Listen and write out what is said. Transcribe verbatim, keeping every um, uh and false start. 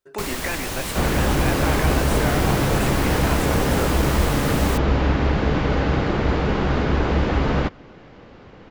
不仅占领了小镇，还大战了希尔瓦特兄弟的大房子。